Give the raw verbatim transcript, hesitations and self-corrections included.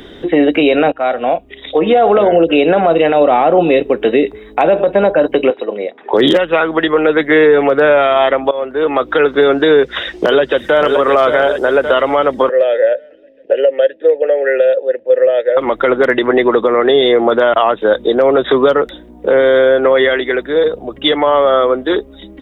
செய்ததுக்கு என்ன காரணம், கொய்யாவுல உங்களுக்கு என்ன மாதிரியான ஒரு ஆர்வம் ஏற்பட்டது, அதை பத்தின கருத்துக்களை சொல்லுங்க. கொய்யா சாகுபடி பண்ணதுக்கு முத ஆரம்பம் வந்து மக்களுக்கு வந்து நல்ல சத்தான பொருளாக, நல்ல தரமான பொருளாக, நல்ல மருத்துவ குணம் உள்ள ஒரு பொருளாக மக்களுக்கு ரெடி பண்ணி கொடுக்கணும்னு முத ஆசை. இன்னொன்று சுகர் நோயாளிகளுக்கு முக்கியமாக வந்து